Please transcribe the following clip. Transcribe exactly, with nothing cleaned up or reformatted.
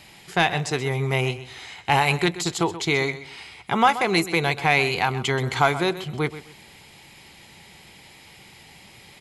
for interviewing me, uh, and good to talk to you. And my family's been okay um, during COVID. We've